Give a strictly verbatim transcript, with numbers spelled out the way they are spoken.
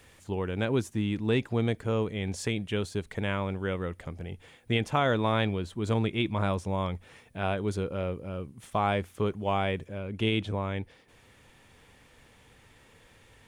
Florida, and that was the Lake Wimico and Saint Joseph Canal and Railroad Company. The entire line was was only eight miles long. Uh, it was a, a, a five foot wide uh, gauge line.